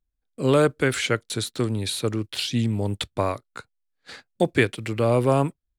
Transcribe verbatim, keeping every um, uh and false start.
Lépe však cestovní sadu tří Montpák. Opět dodávám,